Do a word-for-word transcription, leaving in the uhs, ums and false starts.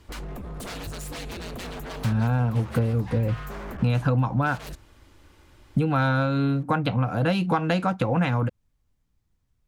À, ok ok, nghe thơ mộng á. Nhưng mà quan trọng là ở đây quanh đấy có chỗ nào